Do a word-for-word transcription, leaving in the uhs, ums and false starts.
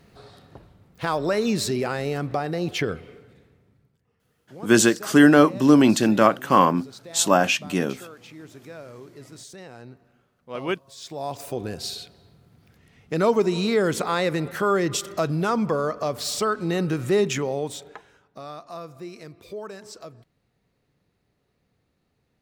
How lazy I am by nature. Visit clearnote bloomington dot com slash give. Well, I would. Slothfulness. And over the years, I have encouraged a number of certain individuals uh, of the importance of